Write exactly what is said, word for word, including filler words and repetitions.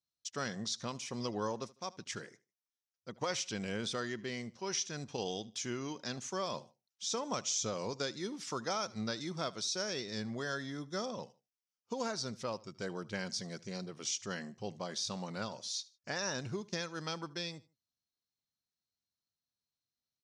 Strings comes from the world of puppetry. The question is, are you being pushed and pulled to and fro? So much so that you've forgotten that you have a say in where you go. Who hasn't felt that they were dancing at the end of a string pulled by someone else? And who can't remember being